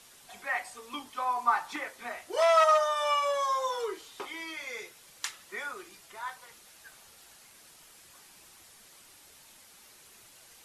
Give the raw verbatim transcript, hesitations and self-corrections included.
Quebec, salute to all my jetpacks. Woo! Shit! Dude, he got that.